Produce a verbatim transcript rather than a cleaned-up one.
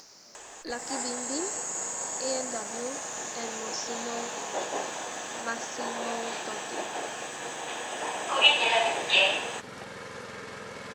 Lucky Bean, A and W, and Massimo, Massimo Dutti.